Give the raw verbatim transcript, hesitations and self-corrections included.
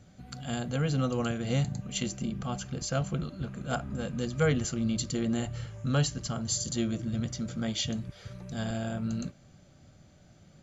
Uh, there is another one over here, which is the particle itself. We'll look at that. There's very little you need to do in there. Most of the time this is to do with limit information. Um,